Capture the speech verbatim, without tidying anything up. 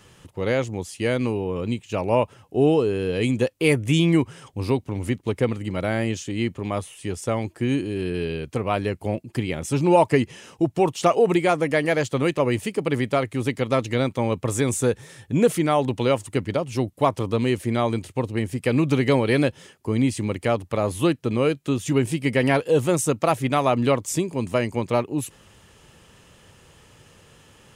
Quaresma, Oceano, Nico Jaló ou eh, ainda Edinho, um jogo promovido pela Câmara de Guimarães e por uma associação que eh, trabalha com crianças. No hóquei, o Porto está obrigado a ganhar esta noite ao Benfica para evitar que os encarnados garantam a presença na final do play-off do campeonato. Jogo quatro da meia-final entre Porto e Benfica no Dragão Arena, com início marcado para as oito da noite. Se o Benfica ganhar, avança para a final à melhor de cinco, onde vai encontrar o